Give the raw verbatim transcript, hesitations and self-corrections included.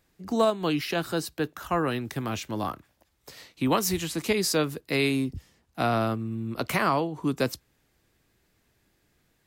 Gla moishechas bekaroin kamashmalan. He wants to teach us the case of a um, a cow who that's